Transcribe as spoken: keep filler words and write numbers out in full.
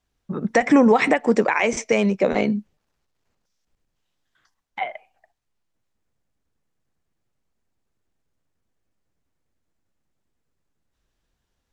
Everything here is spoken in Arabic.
بتاكله لوحدك وتبقى عايز تاني كمان.